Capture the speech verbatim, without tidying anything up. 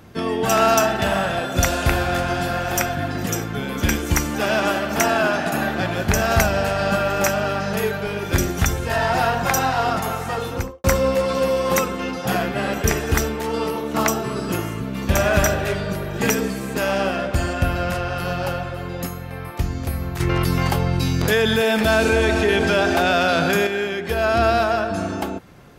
المركب